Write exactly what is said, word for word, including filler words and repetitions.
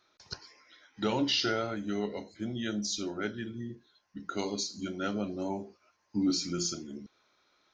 Don't share your opinions so readily, because you never know who is listening.